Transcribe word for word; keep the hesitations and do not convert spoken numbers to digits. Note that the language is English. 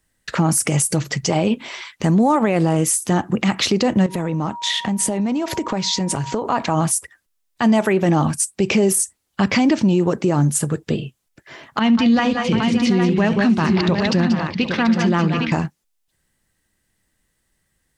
podcast guest of today, the more I realized that we actually don't know very much. And so many of the questions I thought I'd ask, I never even asked because I kind of knew what the answer would be. I'm delighted, I'm delighted to welcome back Doctor Vikram Talaulikar.